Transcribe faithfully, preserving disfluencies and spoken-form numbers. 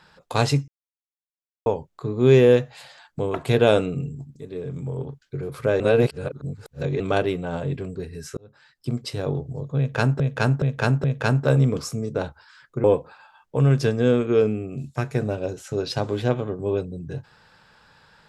과식 그거에 뭐 계란 이래 뭐 그래 프라이 나래 말이나 이런 거 해서 김치하고 뭐 그냥 간단히 간단히 간단히 간단히 먹습니다. 그리고 오늘 저녁은 밖에 나가서 샤브샤브를 먹었는데